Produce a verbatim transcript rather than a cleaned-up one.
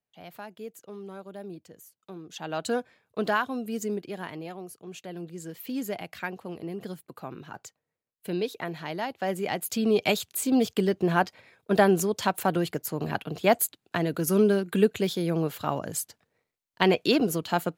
Schäfer geht es um Neurodermitis, um Charlotte und darum, wie sie mit ihrer Ernährungsumstellung diese fiese Erkrankung in den Griff bekommen hat. Für mich ein Highlight, weil sie als Teenie echt ziemlich gelitten hat und dann so tapfer durchgezogen hat und jetzt eine gesunde, glückliche junge Frau ist. Eine ebenso taffe